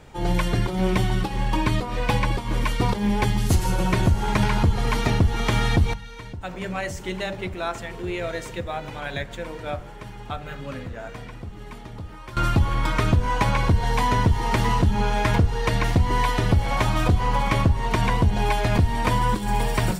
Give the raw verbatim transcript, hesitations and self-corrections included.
अभी हमारे skill lab की क्लास एंड हुई है और इसके बाद हमारा लेक्चर होगा। अब मैं बोलने जा रहा हूँ।